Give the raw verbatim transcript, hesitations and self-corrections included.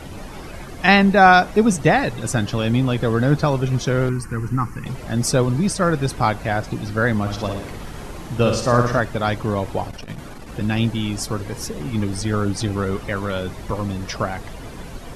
And uh, it was dead, essentially. I mean, like, there were no television shows. There was nothing. And so when we started this podcast, it was very much like the Star Trek that I grew up watching. The nineties sort of, you know, zero zero era Berman Trek.